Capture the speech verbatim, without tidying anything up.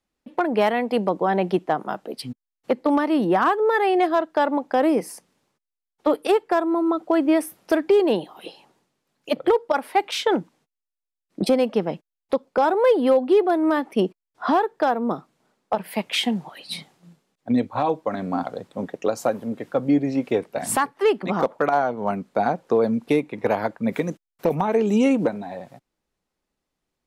પણ ગેરંટી ભગવાને ગીતામાં આપી છે કે તું મારી યાદમાં રહીને હર કર્મ કરીશ તો એ કર્મમાં કોઈ દિવસ ત્રુટિ નહીં હોય. એટલું પરફેક્શન જેને કહેવાય. તો કર્મ યોગી બનવાથી હર કર્મ પરફેક્શન હોય છે. અને ભાવ પણ એમાં આવે કે કેટલા સાજમ કે કબીરજી કહેતા સાત્વિક ભાવ. કપડા વણતા તો એમ કે ગ્રાહક ને કે તમારે લીએ બનાયા